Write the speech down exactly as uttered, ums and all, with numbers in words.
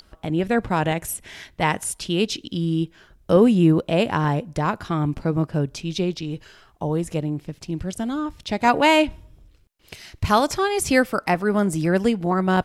any of their products. That's T H E O U A I dot com, promo code T J G, always getting fifteen percent off. Check out Way. Peloton is here for everyone's yearly warm-up